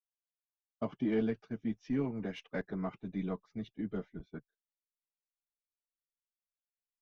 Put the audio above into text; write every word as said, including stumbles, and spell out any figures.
Auch die Elektrifizierung der Strecke machte die Loks nicht überflüssig.